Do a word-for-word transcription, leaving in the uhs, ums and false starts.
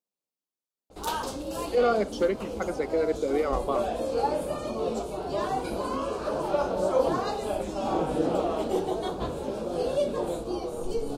ايه رايك تشاركني في حاجه زي كده نبدا بيها مع بعض؟